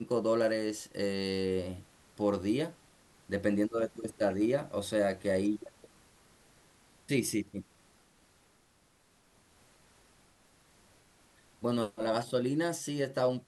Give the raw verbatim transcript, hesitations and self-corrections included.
cinco dólares eh, por día, dependiendo de tu estadía. O sea que ahí, sí, sí, sí. Bueno, la gasolina sí está un